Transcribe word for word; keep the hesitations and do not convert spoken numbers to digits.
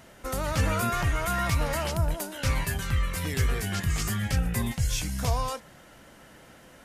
Here it is. She called